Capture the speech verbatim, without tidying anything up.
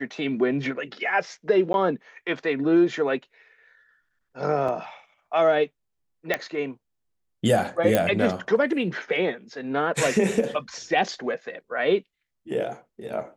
your team wins, you're like, yes, they won. If they lose, you're like, uh, all right, next game. Yeah, right? yeah, and no. just go back to being fans and not like obsessed with it, right? Yeah, yeah.